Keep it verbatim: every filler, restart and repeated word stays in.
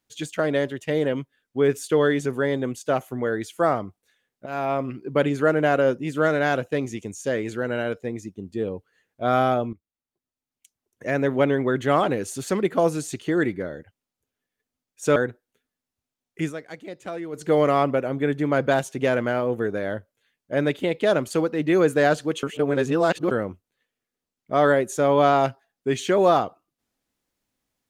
just trying to entertain him with stories of random stuff from where he's from. Um, but he's running out of he's running out of things he can say. He's running out of things he can do. Um, and they're wondering where John is. So somebody calls his security guard. So he's like, I can't tell you what's going on, but I'm going to do my best to get him out over there. And they can't get him. So what they do is they ask which room is he last room. All right. So uh, they show up